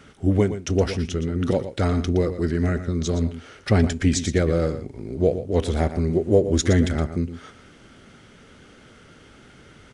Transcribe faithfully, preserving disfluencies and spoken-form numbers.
who went to Washington and got down to work with the Americans on trying to piece together what, what had happened, what, what was going to happen.